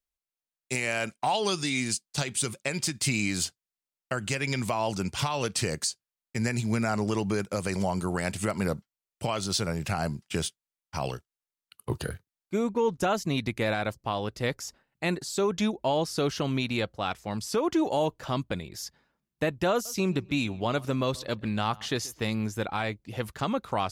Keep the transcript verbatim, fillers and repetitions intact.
And all of these types of entities are getting involved in politics. And then he went on a little bit of a longer rant. If you want me to pause this at any time, just holler. Okay. Google does need to get out of politics, and so do all social media platforms. So do all companies. That does seem to be one of the most obnoxious things that I have come across